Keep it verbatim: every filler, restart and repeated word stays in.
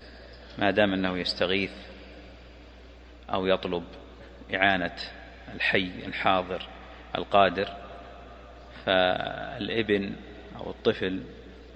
ما دام أنه يستغيث أو يطلب إعانة الحي الحاضر القادر، فالابن أو الطفل